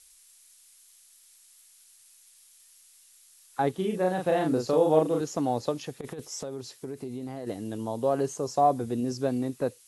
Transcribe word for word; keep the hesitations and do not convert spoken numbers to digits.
اكيد انا فاهم، بس هو برضه لسه ما وصلش فكره السايبر سيكيورتي دي نهائي، لان الموضوع لسه صعب بالنسبه ان انت